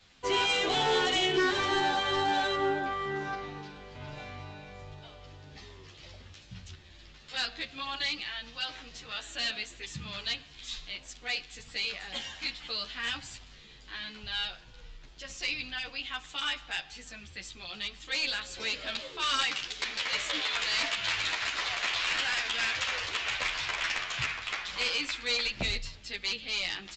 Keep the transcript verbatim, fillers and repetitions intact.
Well, good morning and welcome to our service this morning. It's great to see a good full house, and uh, just so you know, we have five baptisms this morning, three last week and five this morning. So uh, it is really good to be here and